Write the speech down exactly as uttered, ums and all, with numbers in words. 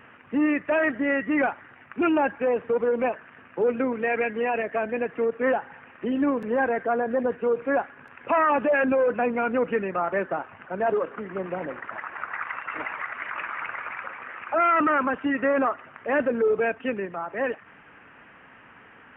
ဒီတိုင်းပြည်ကြီးကလွတ်လပ်တယ်ဆိုပေမဲ့ဟိုလူလည်းပဲမြင်ရတဲ့ကမျက်နှာချိုသေးရဒီလူမြင်ရတဲ့ကလည်းမျက်နှာချိုသေးရဖာတဲ့လို့နိုင်ငံမျိုးဖြစ်နေပါပဲစာခင်ဗျားတို့အသိဉာဏ်တန်းတယ်အာမမရှိသေးတော့အဲ့ဒါလိုပဲဖြစ်နေပါပဲ